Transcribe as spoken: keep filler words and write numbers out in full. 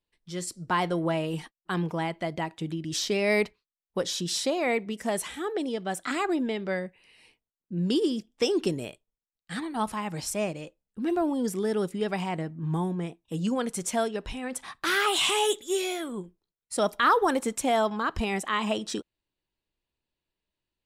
Just by the way, I'm glad that Doctor Dede shared what she shared, because how many of us, I remember me thinking it. I don't know if I ever said it. Remember when we was little, if you ever had a moment and you wanted to tell your parents, I hate you. So if I wanted to tell my parents, I hate you,